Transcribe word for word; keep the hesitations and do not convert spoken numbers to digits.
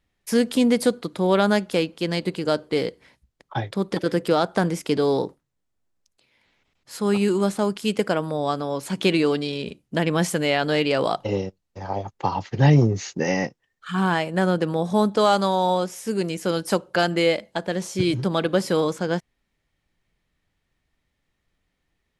通勤でちょっと通らなきゃいけない時があって、はい。通ってた時はあったんですけど、そういう噂を聞いてからもう、あの、避けるようになりましたね、あのエリアは。えー、いや、やっぱ危ないんですね。はい。なのでもう本当はあの、すぐにその直感で新しい泊まる場所を探